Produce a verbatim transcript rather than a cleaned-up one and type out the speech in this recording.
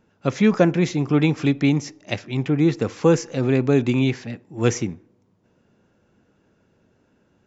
A few countries including Philippines have introduced the first available dengue vaccine.